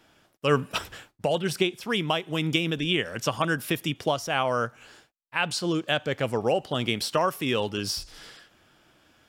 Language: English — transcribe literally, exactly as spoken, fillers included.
They're, Baldur's Gate three might win Game of the Year. It's a one hundred fifty plus hour absolute epic of a role-playing game. Starfield is